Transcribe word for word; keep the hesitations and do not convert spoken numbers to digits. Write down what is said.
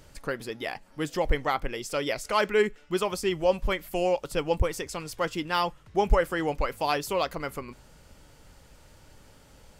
Crimson, yeah, was dropping rapidly. So yeah, Sky Blue was obviously one point four to one point six on the spreadsheet. Now one point three, one point five. Saw that coming from